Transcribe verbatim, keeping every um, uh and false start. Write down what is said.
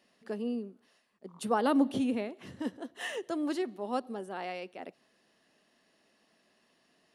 कहीं ज्वालामुखी है तो मुझे बहुत मज़ा आया ये कैरेक्टर।